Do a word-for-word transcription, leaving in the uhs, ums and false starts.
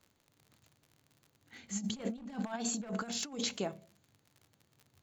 сбер не давай себя в горшочке